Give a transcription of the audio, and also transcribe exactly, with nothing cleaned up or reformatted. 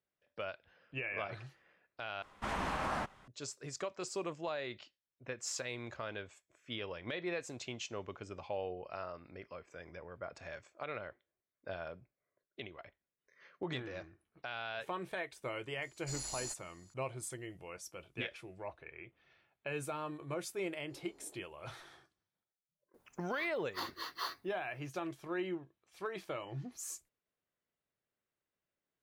but yeah, yeah. like uh, just he's got this sort of like that same kind of feeling. Maybe that's intentional because of the whole um, Meatloaf thing that we're about to have. I don't know. Uh, anyway, we'll get mm. there. Uh, Fun fact, though, the actor who plays him, not his singing voice, but the yeah. actual Rocky, is um, mostly an antique stealer. Really? Yeah, he's done three three films.